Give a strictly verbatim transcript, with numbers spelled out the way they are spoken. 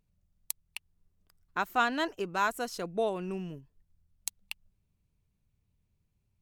Afanan ebaasa hyɛ bɔɔl no mu.